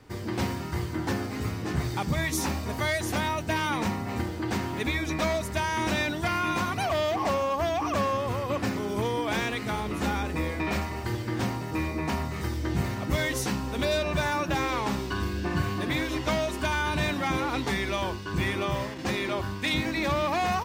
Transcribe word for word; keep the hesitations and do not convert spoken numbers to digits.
I push the first rail down, the music goes down and round, oh, oh, oh, oh, oh, and it comes out here. I push the middle bell down, the music goes down and round, below, below, below, below, oh, oh.